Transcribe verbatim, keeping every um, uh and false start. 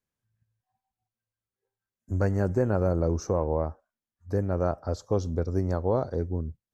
Baina dena da lausoagoa, dena da askoz berdinagoa egun.